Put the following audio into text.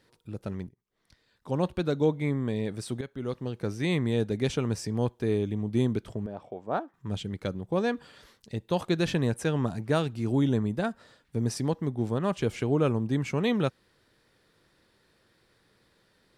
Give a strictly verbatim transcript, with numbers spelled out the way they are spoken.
לתלמידים. עקרונות פדגוגיים וסוגי פעילויות מרכזיים, יהיה דגש על משימות לימודיים בתחומי החובה, מה שמיקדנו קודם, תוך כדי שנייצר מאגר גירוי למידה ומשימות מגוונות שיאפשרו ללומדים שונים